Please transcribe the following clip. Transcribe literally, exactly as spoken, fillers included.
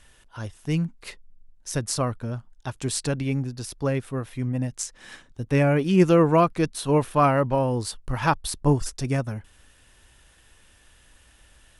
"I think," said Sarka, after studying the display for a few minutes, "that they are either rockets or fireballs, perhaps both together."